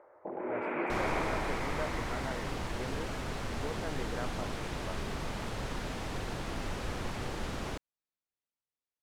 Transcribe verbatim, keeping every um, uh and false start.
Las fiestas de la segunda semana de septiembre gozan de gran participación.